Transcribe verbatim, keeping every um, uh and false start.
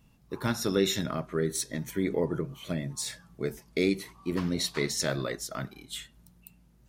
The constellation operates in three orbital planes, with eight evenly spaced satellites on each.